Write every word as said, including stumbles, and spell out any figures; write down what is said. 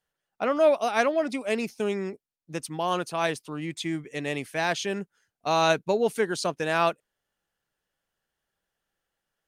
I don't know. I don't want to do anything that's monetized through YouTube in any fashion, uh, but we'll figure something out.